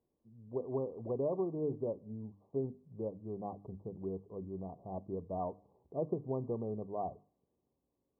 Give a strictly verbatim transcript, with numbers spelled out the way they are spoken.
wh- wh- whatever it is that you think that you're not content with or you're not happy about, that's just one domain of life.